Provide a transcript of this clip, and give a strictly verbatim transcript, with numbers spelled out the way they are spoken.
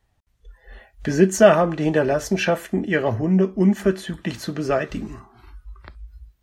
Besitzer haben die Hinterlassenschaften ihrer Hunde unverzüglich zu beseitigen.